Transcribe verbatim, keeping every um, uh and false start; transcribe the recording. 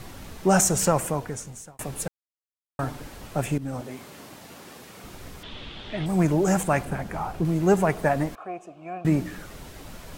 Less of self-focus and self-obsession, more of humility. And when we live like that, God, when we live like that, and it creates a unity